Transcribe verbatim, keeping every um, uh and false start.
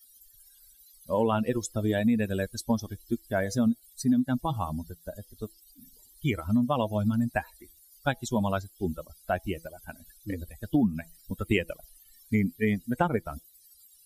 ollaan edustavia ja niin edelleen, että sponsorit tykkää, ja se on siinä mitään pahaa, mutta että, että tot, Kiirahan on valovoimainen tähti. Kaikki suomalaiset tuntevat tai tietävät hänet. Eivät ehkä tunne, mutta tietävät. Niin, niin me tarvitaan